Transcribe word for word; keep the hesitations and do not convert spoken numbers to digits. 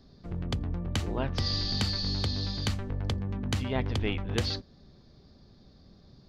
let's deactivate this